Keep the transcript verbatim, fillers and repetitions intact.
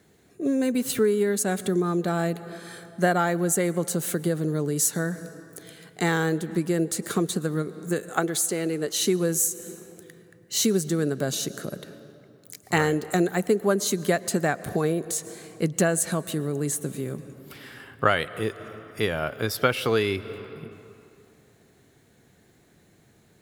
maybe three years after Mom died, that I was able to forgive and release her and begin to come to the, the understanding that she was she was doing the best she could. And and I think once you get to that point, it does help you release the view. Right. It, yeah, especially